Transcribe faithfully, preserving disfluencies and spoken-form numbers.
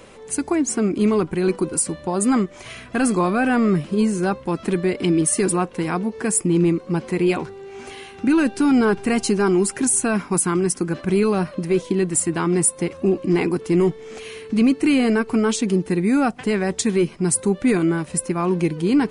sa kojim sam imala priliku da se upoznam, razgovaram i za potrebe emisije Zlata jabuka snimim materijal. Bilo je to na treći dan Uskrsa, osamnaestog aprila dve hiljade sedamnaeste. u Negotinu. Dimitrije je nakon našeg intervjua te večeri nastupio na festivalu Gergina